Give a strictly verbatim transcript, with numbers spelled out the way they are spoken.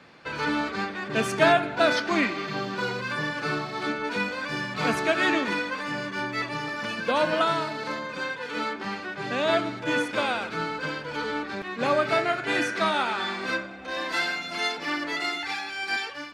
Escar Tashqui, Escariru, Dobla, Erdiska, Lawatan Erdiska.